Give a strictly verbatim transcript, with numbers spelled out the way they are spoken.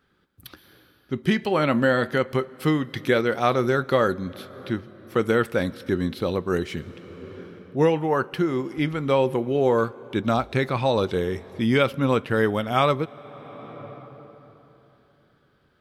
The people in America put food together out of their gardens to, for their Thanksgiving celebration. World War Two, even though the war did not take a holiday, the U S military went out of it